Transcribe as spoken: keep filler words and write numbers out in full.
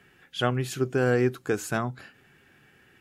Já o Ministro da Educação